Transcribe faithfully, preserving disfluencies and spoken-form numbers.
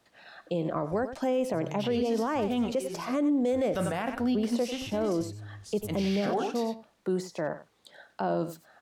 in our workplace or in everyday life, just ten minutes, research shows it's a natural booster of